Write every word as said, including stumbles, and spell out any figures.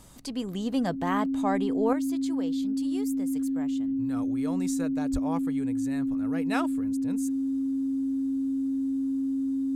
to be leaving a bad party or situation to use this expression. No, we only said that to offer you an example. Now, right now, for instance,